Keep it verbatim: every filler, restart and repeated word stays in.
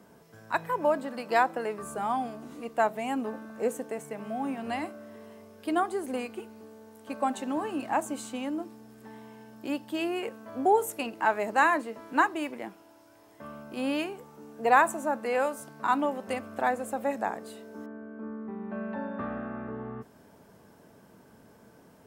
Acabou de ligar a televisão e está vendo esse testemunho, né? Que não desliguem, que continuem assistindo e que busquem a verdade na Bíblia. E, graças a Deus, a Novo Tempo traz essa verdade.